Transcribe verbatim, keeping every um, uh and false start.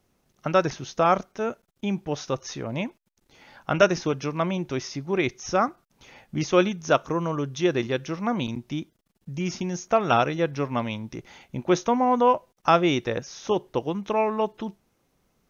andate su Start, Impostazioni, andate su Aggiornamento e Sicurezza, visualizza cronologia degli aggiornamenti, disinstallare gli aggiornamenti. In questo modo avete sotto controllo tutti